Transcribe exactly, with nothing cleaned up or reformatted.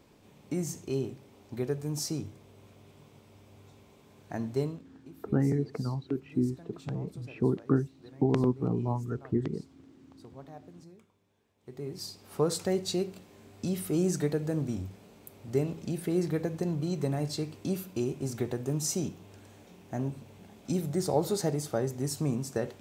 Is A greater than C? And then players can also choose to play in short bursts or over a longer period. So what happens here? It is, first I check if A is greater than B. Then if A is greater than B, then I check if A is greater than C. And if this also satisfies, this means that